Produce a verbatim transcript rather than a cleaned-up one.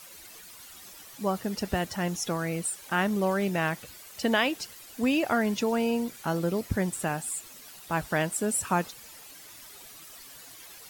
Welcome to Bedtime Stories. I'm Lori Mack. Tonight, we are enjoying A Little Princess by Frances Hodgson.